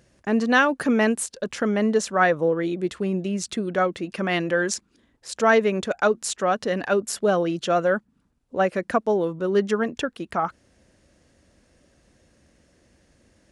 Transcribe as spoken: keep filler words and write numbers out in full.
And now commenced a tremendous rivalry between these two doughty commanders, striving to outstrut and outswell each other, like a couple of belligerent turkey cocks.